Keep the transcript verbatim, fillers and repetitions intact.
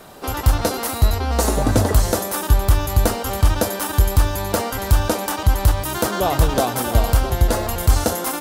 Allah Allah Allah.